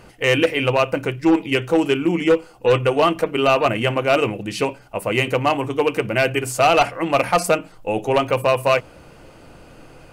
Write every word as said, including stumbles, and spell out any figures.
ee lix iyo labaatanka Juun iyo kowda Luulyo oo dhawaan ka bilaabanaya magaalada Muqdisho afhayeenka maamulka gobolka Banaadir Saalax Cumar Xasan oo kulanka faafay